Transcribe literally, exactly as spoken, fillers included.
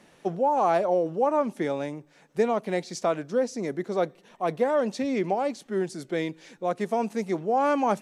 why or what I'm feeling, then I can actually start addressing it. Because I, I guarantee you, my experience has been, like if I'm thinking, why am I